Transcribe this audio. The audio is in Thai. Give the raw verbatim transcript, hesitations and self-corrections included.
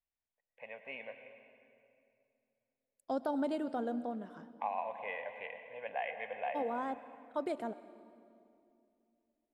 เพนัลตี้ไหมโอ้ต้องไม่ได้ดูตอนเริ่มต้นนะคะอ๋อโอเคโอเคไม่เป็นไรไม่เป็นไรเพราะว่าเขาเบียดกัน